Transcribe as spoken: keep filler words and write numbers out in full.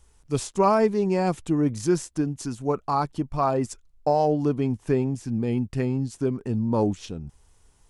The striving after existence is what occupies all living things and maintains them in motion.